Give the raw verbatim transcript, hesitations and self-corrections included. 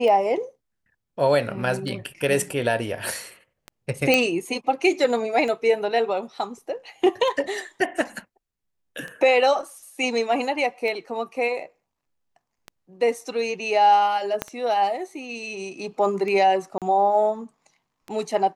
a él. O bueno, más Mm, bien, ¿qué crees que él haría? sí, sí, porque yo no me imagino pidiéndole algo a un hámster, pero sí me imaginaría que él como que destruiría las ciudades y, y pondría es como mucha